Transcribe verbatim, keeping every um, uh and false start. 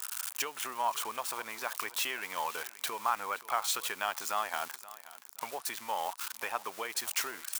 Job's remarks were not of an exactly cheering order to a man who had passed such a night as I had, and what is more, they had the weight of truth.